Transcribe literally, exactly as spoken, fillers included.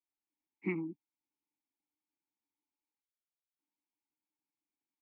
हुँ,